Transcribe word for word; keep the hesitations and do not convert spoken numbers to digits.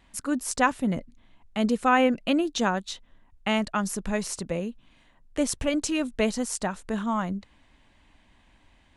There's good stuff in it, and if I am any judge, and I'm supposed to be, there's plenty of better stuff behind.